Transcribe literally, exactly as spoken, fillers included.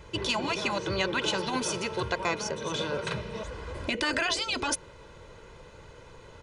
Охи, вот у меня дочь сейчас дома сидит, вот такая вся тоже. Это ограждение поставлено.